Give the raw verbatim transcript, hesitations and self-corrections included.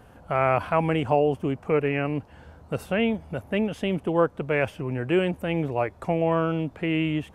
uh, how many holes do we put in. The thing, the thing that seems to work the best is when you're doing things like corn, peas,